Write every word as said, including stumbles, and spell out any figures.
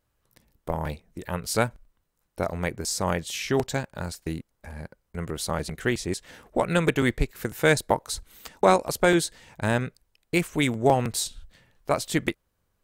by the answer. That will make the sides shorter as the uh, number of sides increases. What number do we pick for the first box? Well, I suppose um, if we want, that's too big.